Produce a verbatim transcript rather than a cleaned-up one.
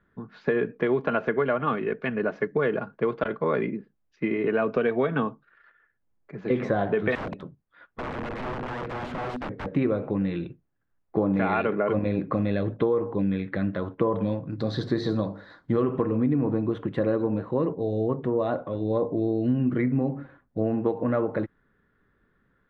se- te gustan las secuelas o no, y depende de la secuela. ¿Te gusta el cover? Y si el autor es bueno, qué sé yo, Exacto, depende. exacto. Expectativa con el, con Claro, el, con claro. el, con el autor, con el cantautor, ¿no? Entonces tú dices, no, yo por lo mínimo vengo a escuchar algo mejor o otro, a- o, o un ritmo o un vo- una vocalización